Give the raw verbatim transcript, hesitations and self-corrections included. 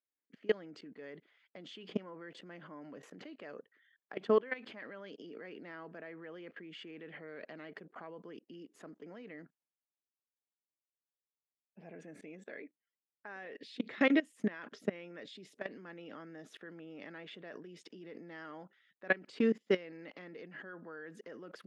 feeling too good, and she came over to my home with some takeout. I told her I can't really eat right now, but I really appreciated her and I could probably eat something later. I thought I was gonna sneeze, sorry. Uh, she kind of snapped, saying that she spent money on this for me and I should at least eat it now, that I'm too thin, and in her words, it looks